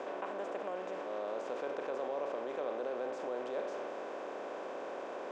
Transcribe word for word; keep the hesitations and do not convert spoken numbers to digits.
أحدث تكنولوجيا؟ آه سافرت كذا مرة في أمريكا، عندنا ايفنتس اسمه ام جي اكس.